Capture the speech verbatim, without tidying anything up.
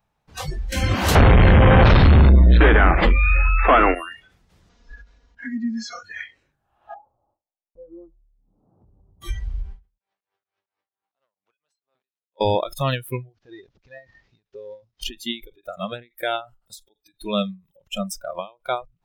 Stay down. Final warning. I can do this all day. O aktuálním filmu, který je v kinech, je to Třetí kapitán Amerika s podtitulem Občanská válka.